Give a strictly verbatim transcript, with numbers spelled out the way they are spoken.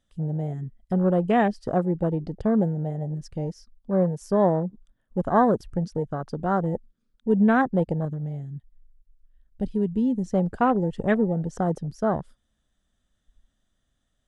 the man, and would, I guess, to everybody determine the man in this case, wherein the soul, with all its princely thoughts about it, would not make another man, but he would be the same cobbler to everyone besides himself.